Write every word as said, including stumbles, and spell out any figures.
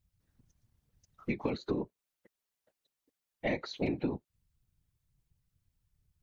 equals to x into